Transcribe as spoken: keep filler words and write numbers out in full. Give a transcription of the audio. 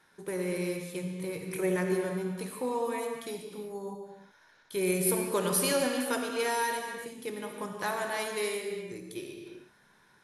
Supe de gente relativamente joven que estuvo, que son conocidos de mis familiares, en fin, que me nos contaban ahí de, de que